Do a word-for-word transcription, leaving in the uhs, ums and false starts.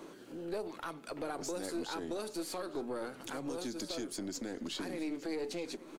I, but I busted, I busted circle, bro. How much is the chips in the snack machine? I didn't even pay attention.